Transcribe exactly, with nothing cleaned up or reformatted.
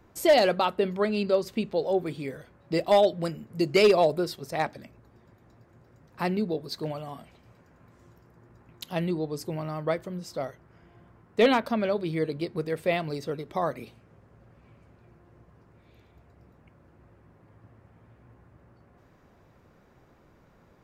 said about them bringing those people over here, the all when the day all this was happening, I knew what was going on. I knew what was going on right from the start. They're not coming over here to get with their families or to party.